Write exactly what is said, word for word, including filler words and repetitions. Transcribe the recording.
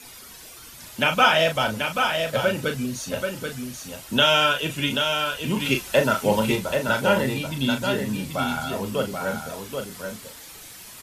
na ba eba na ba eba eba nipa dunsia eba nipa dunsia na efiri na U K ena wo mo de ba na Ghana ni bi ni di ni ba wo do different wo do different